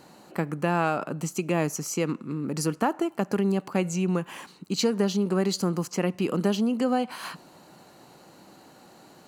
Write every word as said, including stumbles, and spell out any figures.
когда достигаются все результаты, которые необходимы, и человек даже не говорит, что он был в терапии, он даже не говорит...